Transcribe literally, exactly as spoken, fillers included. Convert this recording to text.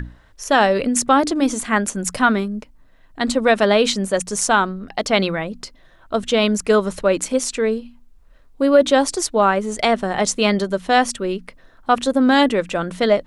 So, in spite of Missus Hanson's coming, and to revelations as to some, at any rate, of James Gilverthwaite's history, we were just as wise as ever at the end of the first week after the murder of John Philip.